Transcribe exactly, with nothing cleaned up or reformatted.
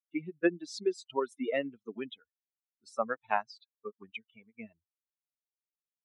She had been dismissed towards the end of the winter. The summer passed, but winter came again.